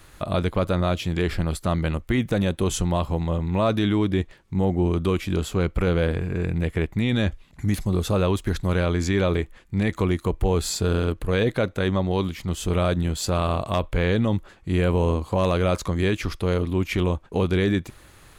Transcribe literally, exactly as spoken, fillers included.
adekvatan način riješeno stambeno pitanje. To su mahom mladi ljudi, mogu doći do svoje prve nekretnine. Mi smo do sada uspješno realizirali nekoliko P O S projekata, imamo odličnu suradnju sa A P N-om i evo hvala gradskom vijeću što je odlučilo odrediti